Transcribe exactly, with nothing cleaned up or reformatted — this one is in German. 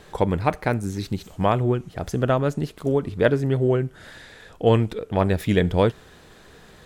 bekommen hat, kann sie sich nicht nochmal holen. Ich habe sie mir damals nicht geholt, ich werde sie mir holen und waren ja viele enttäuscht.